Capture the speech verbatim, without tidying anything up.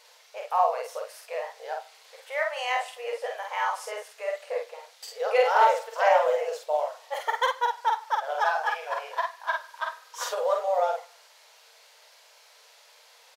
It always looks good. Yep. If Jeremy Ashby is in the house, it's good cooking. Yep. Good I hospitality. I in this bar. uh, not even either. So one more on.